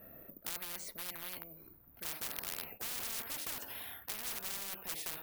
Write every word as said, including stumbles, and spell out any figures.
obvious win-win for the family. Well, my patients, I have one patient